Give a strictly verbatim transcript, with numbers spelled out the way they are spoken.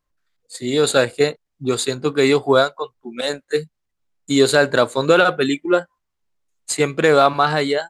Sí, o sea, es que yo siento que ellos juegan con tu mente y, o sea, el trasfondo de la película siempre va más allá